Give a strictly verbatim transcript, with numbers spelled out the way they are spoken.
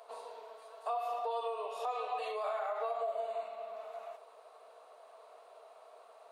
أفضل الخلق وأعظمهم